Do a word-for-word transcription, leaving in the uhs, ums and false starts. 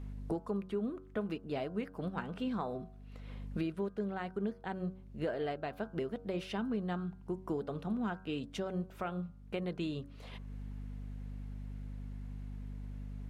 của công chúng trong việc giải quyết khủng hoảng khí hậu. Vị vua tương lai của nước Anh gợi lại bài phát biểu cách đây sáu mươi năm của cựu Tổng thống Hoa Kỳ John Frank Kennedy.